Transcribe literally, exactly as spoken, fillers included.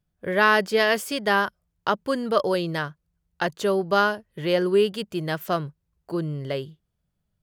ꯔꯥꯖ꯭ꯌ ꯑꯁꯤꯗ ꯑꯄꯨꯟꯕ ꯑꯣꯏꯅ ꯑꯆꯧꯕ ꯔꯦꯜꯋꯦꯒꯤ ꯇꯤꯟꯅꯐꯝ ꯀꯨꯟ ꯂꯩ꯫